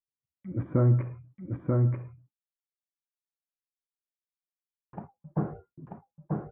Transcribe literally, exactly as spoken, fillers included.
cinq, cinq.